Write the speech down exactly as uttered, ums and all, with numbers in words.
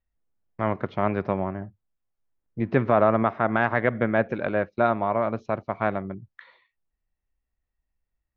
لا ما كانتش عندي طبعا يعني. دي تنفع لو انا مع- معايا حاجات بمئات الالاف؟ لا ما اعرف، لسه عارفها حالا من